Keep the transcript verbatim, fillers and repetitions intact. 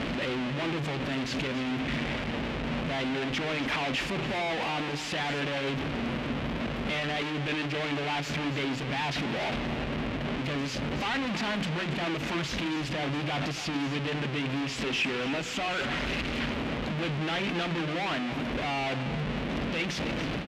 a wonderful Thanksgiving, that you're enjoying college football on this Saturday, and that you've been enjoying the last three days of basketball. Because it's finally time to break down the first games that we got to see within the Big East this year. And let's start with night number one. Uh, thanks.